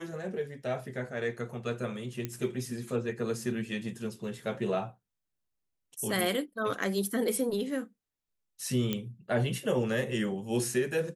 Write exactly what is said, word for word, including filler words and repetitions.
coisa, né, pra evitar ficar careca completamente antes que eu precise fazer aquela cirurgia de transplante capilar. Ou de... Sério? Então, a gente tá nesse nível? Sim, a gente não, né? Eu. Você deve